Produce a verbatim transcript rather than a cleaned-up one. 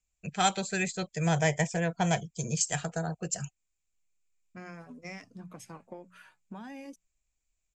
パートする人ってまあ大体それをかなり気にして働くじゃん。うんね、なんかさ、こう、前